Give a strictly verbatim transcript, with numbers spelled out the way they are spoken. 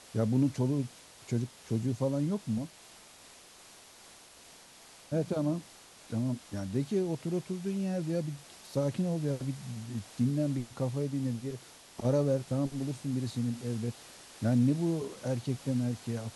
Ya bunun çoluğu çocuk çocuğu falan yok mu? He tamam. Tamam. Yani de ki otur oturduğun yerde ya bir sakin ol ya bir, bir dinlen bir kafayı dinle diye ara ver tamam bulursun birisinin elbet. Yani ne bu erkekten erkeğe